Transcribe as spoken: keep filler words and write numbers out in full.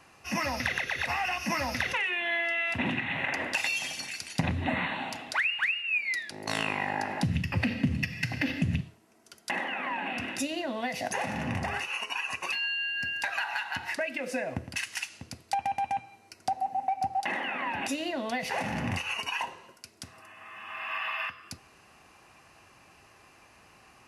Pull up, all up, pull up. Delicious. Break yourself. Delicious.